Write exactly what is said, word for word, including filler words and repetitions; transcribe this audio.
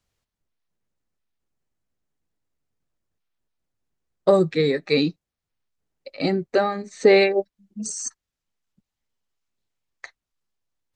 Ok, ok. Entonces,